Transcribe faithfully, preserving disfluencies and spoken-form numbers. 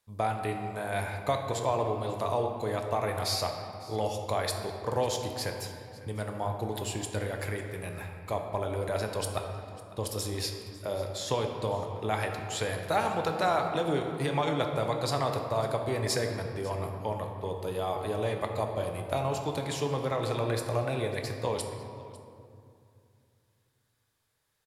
bändin kakkosalbumilta Aukkoja tarinassa lohkaistu Roskikset, nimenomaan kulutushysteriakriittinen kappale, lyödään se tosta, tosta siis äh, soittoon lähetykseen. Tämähän muuten tämä levy hieman yllättää, vaikka sanoit, että aika pieni segmentti on, on tuota, ja, ja leipä kapea, niin tämä nousi kuitenkin Suomen virallisella listalla neljänneksi toista.